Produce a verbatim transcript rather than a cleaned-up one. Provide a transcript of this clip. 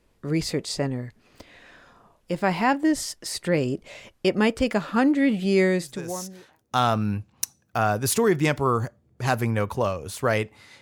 Research Center. If I have this straight, it might take a hundred years to this, warm. Um, uh, the story of the emperor having no clothes, right?